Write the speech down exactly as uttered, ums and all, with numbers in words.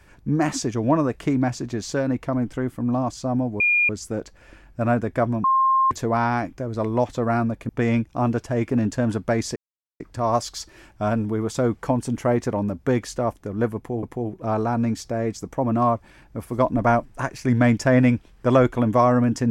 message, or one of the key messages certainly coming through from last summer was, was that I know the government to act. There was a lot around the being undertaken in terms of basic tasks, and we were so concentrated on the big stuff, the Liverpool uh, landing stage, the promenade, we've forgotten about actually maintaining the local environment in